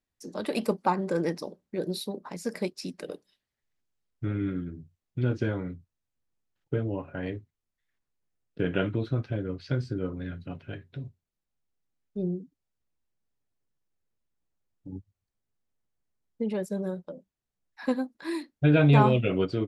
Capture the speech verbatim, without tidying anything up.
知道就一个班的那种人数还是可以记得的。嗯，那这样规模还对人不算太多，三十个没有到太多。嗯，嗯，就觉得真的很，那这样你有没有然后忍不住